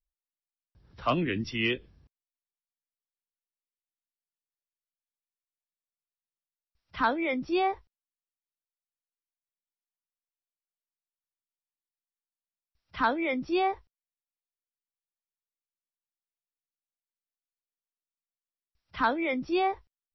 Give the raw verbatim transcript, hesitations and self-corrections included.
唐人街，唐人街，唐人街，唐人街。